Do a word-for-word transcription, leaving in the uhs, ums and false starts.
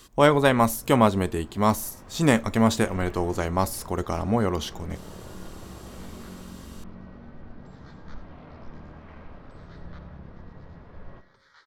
おはようございます。今日も始めていきます。新年明けましておめでとうございます。これからもよろしくお願い。